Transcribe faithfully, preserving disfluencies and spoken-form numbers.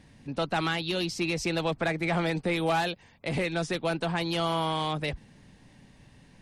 Tamayo y sigue siendo pues prácticamente igual, eh, no sé cuántos años después.